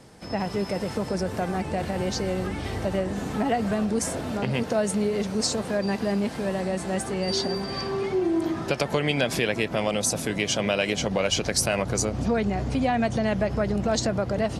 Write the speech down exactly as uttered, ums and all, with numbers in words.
Tehát őket egy fokozottabb megterhelés ér, tehát ez melegben buszban uh-huh. utazni és buszsofőrnek lenni, főleg ez veszélyesebb. Tehát akkor mindenféleképpen van összefüggés a meleg és a balesetek száma között? Hogyne, figyelmetlenebbek vagyunk, lassabbak a reflex.